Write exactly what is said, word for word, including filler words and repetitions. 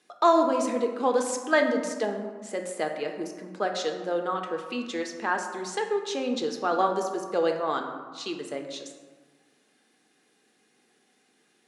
"Always heard it called a splendid stone," said Sepia, whose complexion, though not her features, passed through several changes while all this was going on. She was anxious.